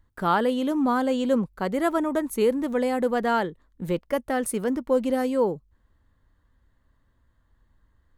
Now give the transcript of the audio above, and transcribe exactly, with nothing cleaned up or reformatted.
காலையிலும் மாலையிலும் கதிரவனுடன் சேர்ந்து விளையாடுவதால் வெட்கத்தால் சிவந்து போகிறாயோ?